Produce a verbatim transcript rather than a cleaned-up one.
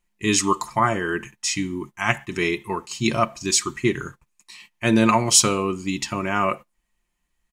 is required to activate or key up this repeater. And then also the tone out